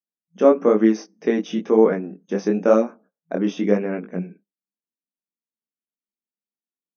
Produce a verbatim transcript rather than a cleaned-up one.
John Purvis, Tay Chee Toh, and Jacintha Abisheganaden.